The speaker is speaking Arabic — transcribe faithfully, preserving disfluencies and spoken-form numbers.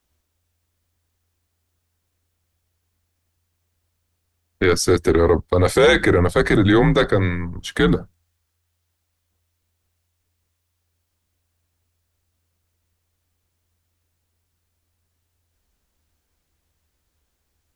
يا ساتر يا رب، انا فاكر انا فاكر اليوم ده كان مشكلة.